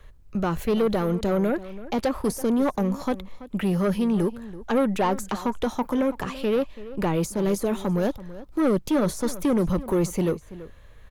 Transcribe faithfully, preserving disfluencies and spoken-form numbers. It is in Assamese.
বাফেলো ডাউনটাউনৰ এটা শোচনীয় অংশত গৃহহীন লোক আৰু ড্ৰাগছ আসক্তসকলৰ কাষেৰে গাড়ী চলাই যোৱাৰ সময়ত মই অতি অস্বস্তি অনুভৱ কৰিছিলোঁ।